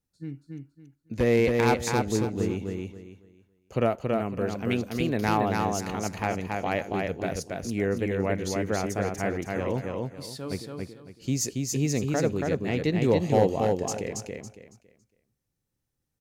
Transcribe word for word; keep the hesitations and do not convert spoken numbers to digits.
they, they absolutely, absolutely put up put up numbers. numbers. I mean, I mean Keenan Allen, Allen is kind of having quietly the best, best year of any wide receiver outside of Tyreek Hill. He's so, like, so, like, like he's he's he's incredibly, he's incredibly good. good. He didn't do a whole lot this game.